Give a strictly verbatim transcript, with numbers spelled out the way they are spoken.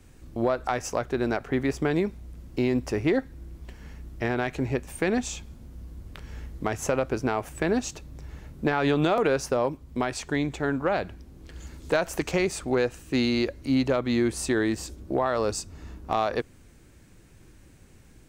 what I selected in that previous menu into here, and I can hit finish. My setup is now finished. Now you'll notice though my screen turned red. That's the case with the E W series wireless. Uh, if